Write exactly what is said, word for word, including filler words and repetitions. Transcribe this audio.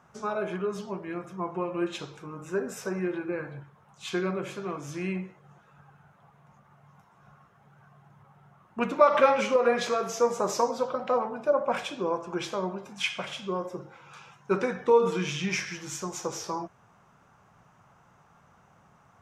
Maravilhoso momento, uma boa noite a todos. É isso aí, Arilene. Chegando ao finalzinho. Muito bacana os Dolentes lá de Sensação, mas eu cantava muito, era Partido Alto. Eu gostava muito desse Partido Alto. Eu tenho todos os discos de Sensação.